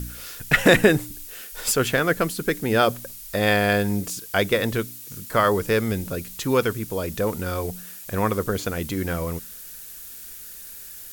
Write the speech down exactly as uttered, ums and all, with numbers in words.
And so Chandler comes to pick me up, and I get into the car with him and like two other people I don't know and one other person I do know. And